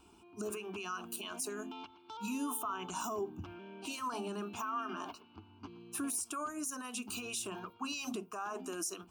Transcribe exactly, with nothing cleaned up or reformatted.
Living Beyond Cancer, you find hope, healing, and empowerment. Through stories and education, we aim to guide those